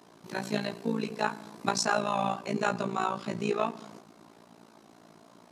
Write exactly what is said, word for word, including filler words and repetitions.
administraciones públicas basados en datos más objetivos